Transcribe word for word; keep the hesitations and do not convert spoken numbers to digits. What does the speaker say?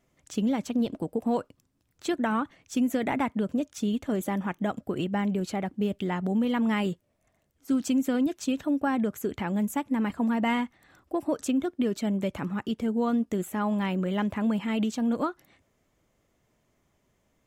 chính là trách nhiệm của Quốc hội. Trước đó, chính giới đã đạt được nhất trí thời gian hoạt động của Ủy ban điều tra đặc biệt là bốn mươi lăm ngày. Dù chính giới nhất trí thông qua được dự thảo ngân sách năm hai không hai ba, Quốc hội chính thức điều trần về thảm họa Itaewon từ sau ngày mười lăm tháng mười hai đi chăng nữa,